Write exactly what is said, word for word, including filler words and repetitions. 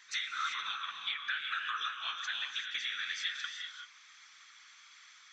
ചെയ്യുന്നതാണ് ഈ ഡൺ എന്നുള്ള ഓപ്ഷനിൽ ക്ലിക്ക് ചെയ്തതിന് ശേഷം